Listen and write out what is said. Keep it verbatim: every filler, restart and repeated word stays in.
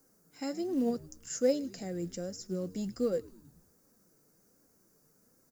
Having more train carriages will be good.